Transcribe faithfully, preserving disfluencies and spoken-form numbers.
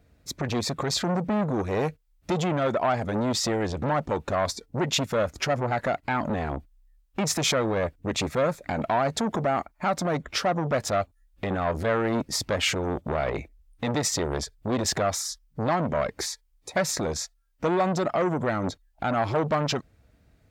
It's producer Chris from The Bugle here. Did you know that I have a new series of my podcast, Richie Firth Travel Hacker, out now? It's the show where Richie Firth and I talk about how to make travel better in our very special way. In this series, we discuss Lime bikes, Teslas, the London Overground, and a whole bunch of